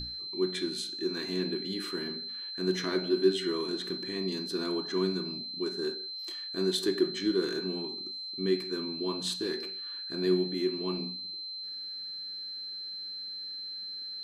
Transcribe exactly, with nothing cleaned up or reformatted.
which is in the hand of Ephraim, and the tribes of Israel his companions, and I will join them with it, and the stick of Judah, and will make them one stick, and they will be in one